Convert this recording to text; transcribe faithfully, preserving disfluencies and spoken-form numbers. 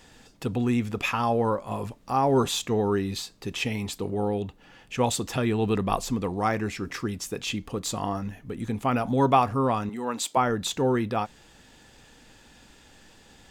to believe the power of our stories to change the world. She'll also tell you a little bit about some of the writers' retreats that she puts on, but you can find out more about her on your inspired story dot com.